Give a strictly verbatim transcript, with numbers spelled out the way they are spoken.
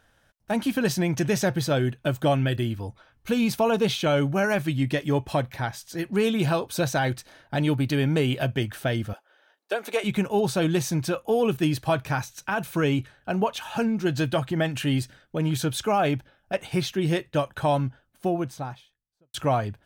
Thank you for listening to this episode of Gone Medieval. Please follow this show wherever you get your podcasts. It really helps us out and you'll be doing me a big favour. Don't forget you can also listen to all of these podcasts ad-free and watch hundreds of documentaries when you subscribe at historyhit.com forward slash subscribe.